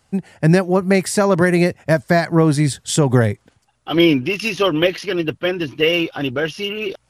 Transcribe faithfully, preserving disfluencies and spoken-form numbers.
and then what makes celebrating it at Fat Rosie's so great? I mean, this is our Mexican Independence Day anniversary.